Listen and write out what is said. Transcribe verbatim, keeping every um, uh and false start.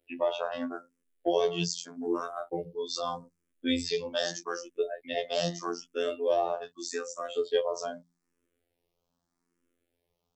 de baixa renda pode estimular a conclusão do ensino médio, ajudando, médio, ajudando a reduzir as taxas de evasão.